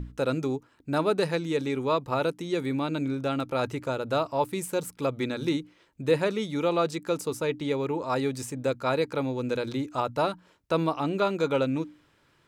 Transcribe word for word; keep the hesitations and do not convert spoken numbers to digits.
ಹತ್ತರಂದು ನವದೆಹಲಿಯಲ್ಲಿರುವ ಭಾರತೀಯ ವಿಮಾನ ನಿಲ್ದಾಣ ಪ್ರಾಧಿಕಾರದ ಆಫೀಸರ್ಸ್ ಕ್ಲಬ್ಬಿನಲ್ಲಿ ದೆಹಲಿ ಯುರಾಲಜಿಕಲ್ ಸೊಸೈಟಿಯವರು ಆಯೋಜಿಸಿದ್ದ ಕಾರ್ಯಕ್ರಮವೊಂದರಲ್ಲಿ ಆತ ತಮ್ಮ ಅಂಗಾಂಗಗಳನ್ನು